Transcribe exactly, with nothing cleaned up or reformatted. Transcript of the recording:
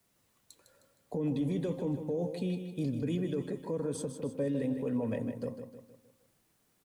Condivido con pochi il brivido che corre sottopelle in quel momento.